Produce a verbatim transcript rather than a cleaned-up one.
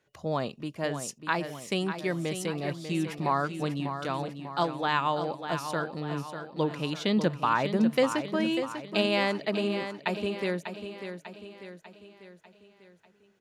point because, point, because I think I you're think missing you're a huge missing mark a huge when you mark don't when you allow, allow a certain, a certain location to buy them physically. Buy them physically. And I mean, and, I think there's, I think there's, I think there's, I think there's, I think there's, I think there's